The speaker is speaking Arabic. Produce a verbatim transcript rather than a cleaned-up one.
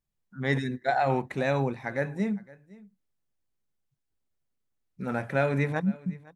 ميدن بقى وكلاو والحاجات دي. انا كلاو دي فاهم.